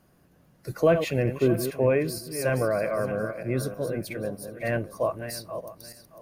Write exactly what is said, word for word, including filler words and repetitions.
The collection includes toys, samurai armor, musical instruments, and clocks.